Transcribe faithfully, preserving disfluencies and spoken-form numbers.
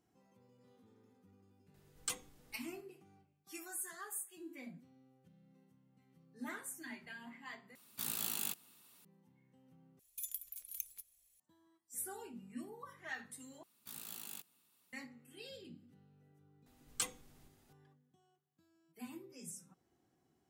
And he was asking them, last night I had this. So you have to that dream. Then this